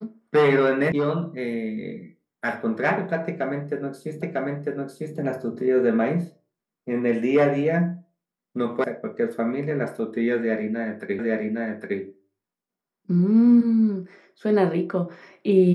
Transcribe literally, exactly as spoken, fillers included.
pero en edición, eh, al contrario, prácticamente no existe, prácticamente no existen las tortillas de maíz. En el día a día, no puede cualquier familia las tortillas de harina de trigo, de harina de trigo. Mmm, suena rico. Y